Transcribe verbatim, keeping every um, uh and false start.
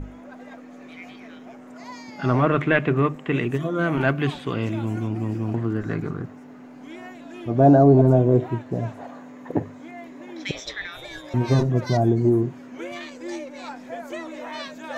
انا مرة طلعت جاوبت الاجابة من قبل السؤال، حافظ الاجابات. باين اوي ان انا غاشش يعني. مظبط مع اللي بيقول.